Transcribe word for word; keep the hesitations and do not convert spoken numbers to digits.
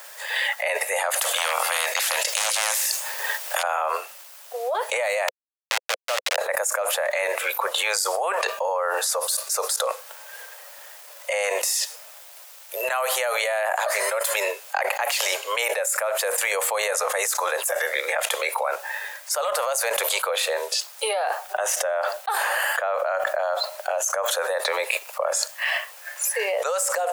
and they have to be of very different ages. Um, what? Yeah, yeah. Like a sculpture, and we could use wood or soap, soapstone. And now here we are, having not been actually made a sculpture three or four years of high school, and suddenly we have to make one. So a lot of us went to Gikosh and yeah. asked a, a, a, a sculptor there to make it for us. Serious. Those sculptures